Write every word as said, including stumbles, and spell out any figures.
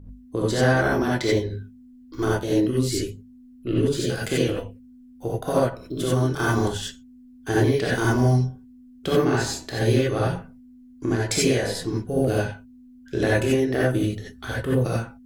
Ojara Martin, Mapenduzi, Lucy Akelo, Okot John Amos, Anita Amon, Thomas Tayeba, Matthias Mpuga, Lagen David Atuka,